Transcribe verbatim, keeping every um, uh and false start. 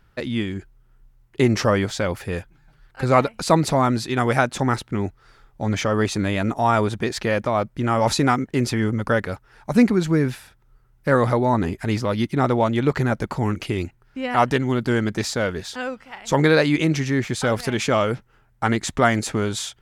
let you intro yourself here. Because okay. I sometimes, you know, we had Tom Aspinall on the show recently, and I was a bit scared. I, you know, I've seen that interview with McGregor. I think it was with Ariel Helwani, and he's like, you, you know, the one, you're looking at the current king. Yeah. I didn't want to do him a disservice. Okay. So I'm going to let you introduce yourself okay. to the show and explain to us